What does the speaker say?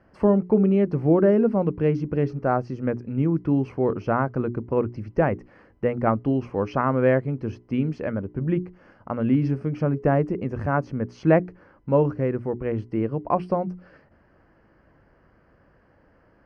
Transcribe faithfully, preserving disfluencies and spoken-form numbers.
Het platform combineert de voordelen van de Prezi-presentaties met nieuwe tools voor zakelijke productiviteit. Denk aan tools voor samenwerking tussen teams en met het publiek, analysefunctionaliteiten, integratie met Slack, mogelijkheden voor presenteren op afstand